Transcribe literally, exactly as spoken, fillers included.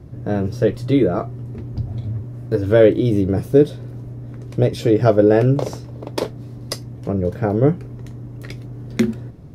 Um, so to do that, there's a very easy method. Make sure you have a lens on your camera.